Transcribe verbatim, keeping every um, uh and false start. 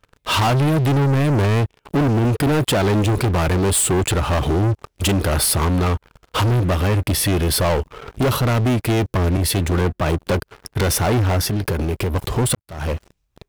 हालिया दिनों में मैं उन मुमकिन चैलेंजों के बारे में सोच रहा हूं जिनका सामना हमें बगैर किसी रिसाव या खराबी के पानी से जुड़े पाइप तक रसाई हासिल करने के वक्त हो सकता है।